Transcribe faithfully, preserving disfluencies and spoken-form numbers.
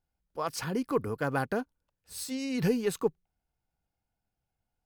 पछाडिको ढोकाबाट सिधै यसको